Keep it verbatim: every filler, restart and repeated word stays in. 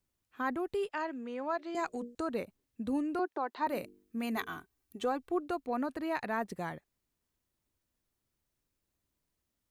ᱦᱟᱰᱳᱴᱤ ᱟᱨ ᱢᱮᱣᱟᱨ ᱨᱮᱭᱟᱜ ᱩᱛᱛᱚᱨ ᱨᱮ ᱫᱷᱩᱱᱫᱚᱨ ᱴᱚᱴᱷᱟ ᱨᱮ ᱢᱮᱱᱟᱜᱼᱟ ᱾ ᱡᱚᱭᱯᱩᱨ ᱫᱚ ᱯᱚᱱᱚᱛ ᱨᱮᱭᱟᱜ ᱨᱟᱡᱽᱜᱟᱲ ᱾